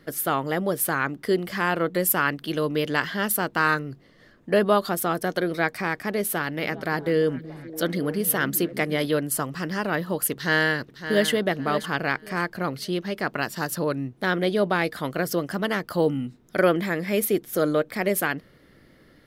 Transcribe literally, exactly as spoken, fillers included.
หมวดสองและหมวดสามขึ้นค่ารถโดยสารกิโลเมตรละห้าสตางค์โดยบขส.จะตรึงราคาค่าโดยสารในอัตราเดิมจนถึงวันที่สามสิบกันยายนสองพันห้าร้อยหกสิบห้าเพื่อช่วยแบ่งเบาภาระค่าครองชีพให้กับประชาชนตามนโยบายของกระทรวงคมนาคมรวมทั้งให้สิทธิ์ส่วนลดค่าโดยสาร